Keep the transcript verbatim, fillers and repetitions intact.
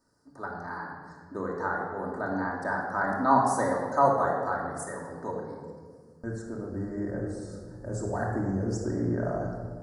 พลังงานโดยถ่ายโอนพลังงานจากภายนอกเซลล์เข้าไปภายในเซลล์ของตัวมันเอง It's going to be as as wacky as the uh,